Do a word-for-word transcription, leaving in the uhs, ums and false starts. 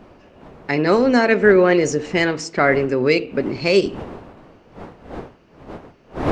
I know not everyone is a fan of starting the week, but hey,